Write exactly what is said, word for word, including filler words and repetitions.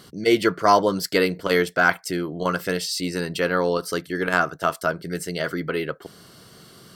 major problems getting players back to want to finish the season in general. It's like you're going to have a tough time convincing everybody to play